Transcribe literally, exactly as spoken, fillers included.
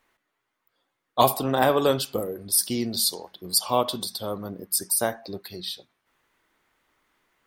After an avalanche buried the ski resort, it was hard to determine its exact location.